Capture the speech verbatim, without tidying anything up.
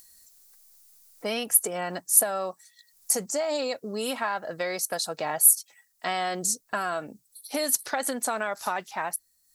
Thanks, Dan. So today we have a very special guest, and um, his presence on our podcast